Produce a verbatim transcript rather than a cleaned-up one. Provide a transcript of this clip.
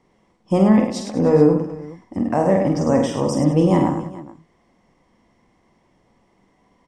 Heinrich Loeb, and other intellectuals in Vienna.